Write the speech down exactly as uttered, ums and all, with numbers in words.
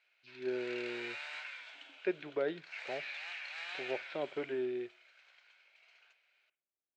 dis euh, peut-être Dubaï, je pense, pour voir ça un peu les